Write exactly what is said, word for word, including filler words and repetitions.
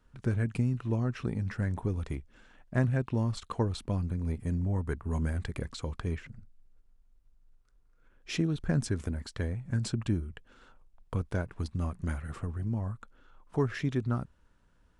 that had gained largely in tranquillity and had lost correspondingly in morbid romantic exaltation. She was pensive the next day and subdued, but that was not matter for remark, for she did not